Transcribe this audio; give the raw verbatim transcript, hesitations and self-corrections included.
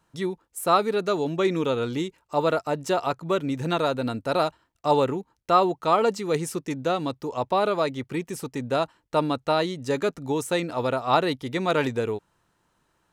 ಆದಾಗ್ಯೂ, ಸಾವಿರದ ಒಂಬೈನೂರರಲ್ಲಿ, ಅವರ ಅಜ್ಜ ಅಕ್ಬರ್ ನಿಧನರಾದ ನಂತರ, ಅವರು ತಾವು ಕಾಳಜಿ ವಹಿಸುತ್ತಿದ್ದ ಮತ್ತು ಅಪಾರವಾಗಿ ಪ್ರೀತಿಸುತ್ತಿದ್ದ ತಮ್ಮ ತಾಯಿ ಜಗತ್ ಗೋಸೈನ್ ಅವರ ಆರೈಕೆಗೆ ಮರಳಿದರು.